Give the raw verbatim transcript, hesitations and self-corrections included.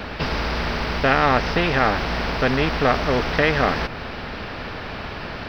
Sa'asiha, Banipla Okeha.